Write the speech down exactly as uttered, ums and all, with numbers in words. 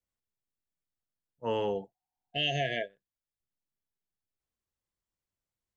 おー。あ、はいはい。